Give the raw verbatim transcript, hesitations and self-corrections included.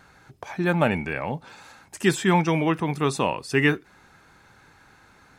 팔 년 만인데요. 특히 수영 종목을 통틀어서 세계